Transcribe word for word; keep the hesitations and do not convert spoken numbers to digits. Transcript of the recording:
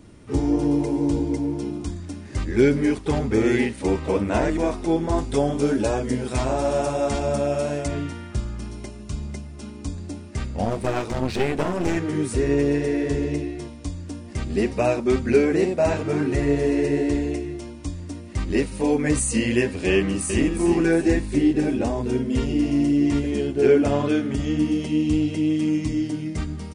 Le mur tombé, il faut qu'on aille voir comment tombe la muraille. On va ranger dans les musées les barbes bleues, les barbelés, les faux messies, les vrais missiles pour le défi de l'an deux mille, de l'an deux mille.